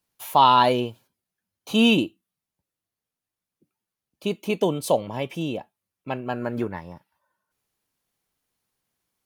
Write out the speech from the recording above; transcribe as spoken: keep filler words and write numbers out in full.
ไฟล์ที่ที่ที่ตุลส่งมาให้พี่อะมันมันมันอยู่ไหนอะ